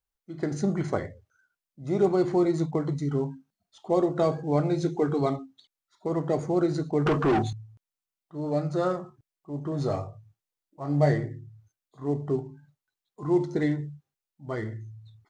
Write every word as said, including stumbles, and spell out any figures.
you can simplify. zero by four is equal to zero. Square root of one is equal to one. Square root of four is equal to two. two ones are, two twos are. one by root two. Root three by